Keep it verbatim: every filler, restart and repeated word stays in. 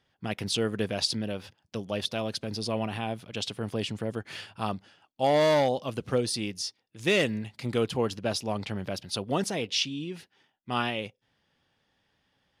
my conservative estimate of the lifestyle expenses I want to have adjusted for inflation forever, um, all of the proceeds then can go towards the best long-term investment. So once I achieve my